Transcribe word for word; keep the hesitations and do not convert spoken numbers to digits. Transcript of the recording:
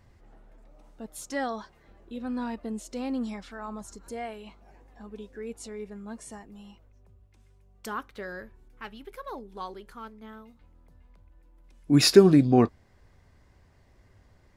But still, even though I've been standing here for almost a day, nobody greets or even looks at me. Doctor, have you become a lolicon now? We still need more.